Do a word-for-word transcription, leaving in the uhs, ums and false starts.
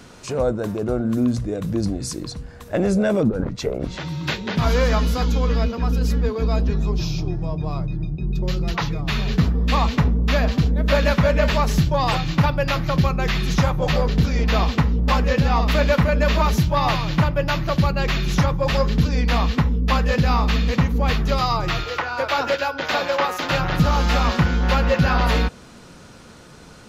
sure that they don't lose their businesses. And it's never going to change.